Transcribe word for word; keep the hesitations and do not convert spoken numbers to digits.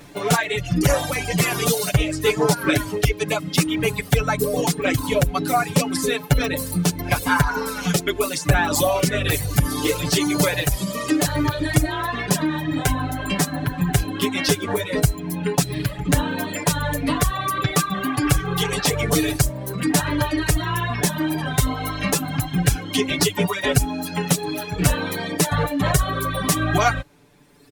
Lighted, no way to have me on an instant roleplay. Give it up, jiggy, make it feel like foreplay. Yo, my cardio is infinite. Big Willie styles all in it. Getting jiggy with it. Getting jiggy with it. Getting jiggy with it. Getting jiggy with it. What?